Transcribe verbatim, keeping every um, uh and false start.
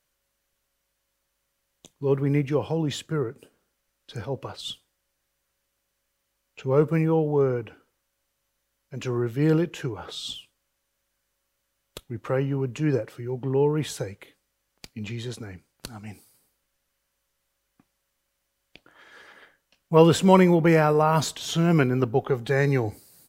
Lord, we need your Holy Spirit to help us, to open your word and to reveal it to us. We pray you would do that for your glory's sake. In Jesus' name, amen. Well, this morning will be our last sermon in the book of Daniel.